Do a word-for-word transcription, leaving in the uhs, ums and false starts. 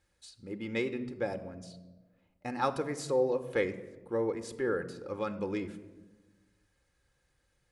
may be made into bad ones, and out of a soul of faith grow a spirit of unbelief.